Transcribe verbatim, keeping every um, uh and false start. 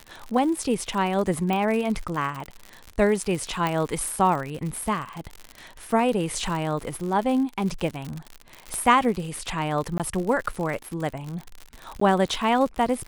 Wednesday's child is merry and glad. Thursday's child is sorry and sad. Friday's child is loving and giving. Saturday's child must work for its living, while the child that is